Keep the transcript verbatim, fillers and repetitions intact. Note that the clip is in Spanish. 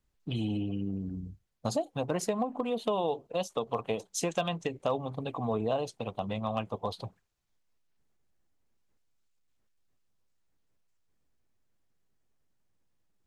Y no sé, me parece muy curioso esto, porque ciertamente da un montón de comodidades, pero también a un alto costo.